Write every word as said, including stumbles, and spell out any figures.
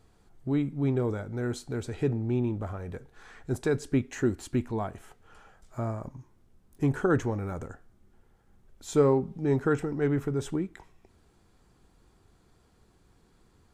We, we know that, and there's, there's a hidden meaning behind it. Instead, speak truth, speak life. Um, encourage one another. So the encouragement maybe for this week,